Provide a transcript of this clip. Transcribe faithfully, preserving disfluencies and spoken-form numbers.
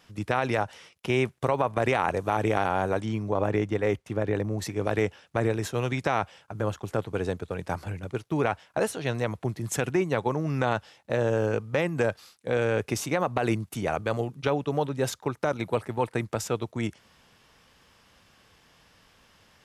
d'Italia che prova a variare, varia la lingua, varia i dialetti, varia le musiche, varia, varia le sonorità. Abbiamo ascoltato per esempio Tony Tammaro in apertura, adesso ci andiamo appunto in Sardegna con una eh, band eh, che si chiama Valentia, abbiamo già avuto modo di ascoltarli qualche volta in passato qui